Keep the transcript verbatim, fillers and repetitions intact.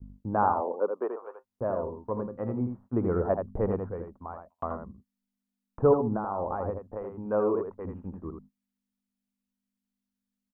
Now a bit of a shell from an enemy slinger had penetrated my arm. Till now I had paid no attention to it.